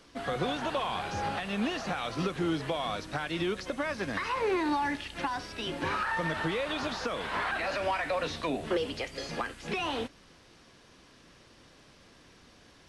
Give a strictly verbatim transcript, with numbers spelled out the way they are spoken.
For who's the boss? And in this house, look who's boss. Patty Duke's the president. I have an large prostate. From the creators of soap. He doesn't want to go to school. Maybe just this once. Stay.